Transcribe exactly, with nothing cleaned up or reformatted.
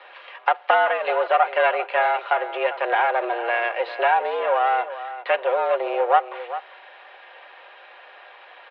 الطارئ لوزراء كذلك خارجية العالم الإسلامي وتدعو لوقف